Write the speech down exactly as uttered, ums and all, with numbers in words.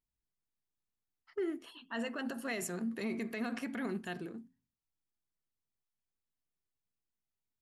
¿Hace cuánto fue eso? Te- que Tengo que preguntarlo.